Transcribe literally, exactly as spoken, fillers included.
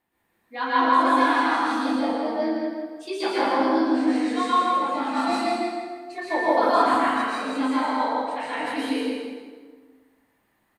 然后向起脚跟，起脚跟就是双手向身，之后放下，向后甩去。